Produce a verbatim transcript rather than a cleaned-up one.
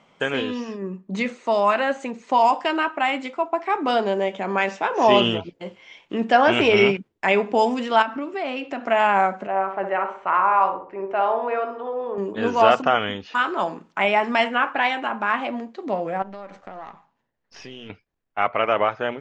Entendo isso. Sim, de fora, assim, foca na praia de Copacabana, né, que é a mais famosa, Sim. né. Então, assim, Uhum. ele aí o povo de lá aproveita pra pra fazer assalto, então eu não não gosto muito de Exatamente. lá não. Aí, mas na praia da Barra é muito bom, eu adoro ficar lá. Sim. A Praia da Barra é